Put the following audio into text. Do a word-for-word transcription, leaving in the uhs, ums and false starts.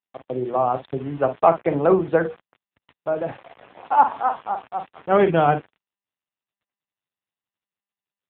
Somebody lost because he's a fucking loser. But uh, no, he's not.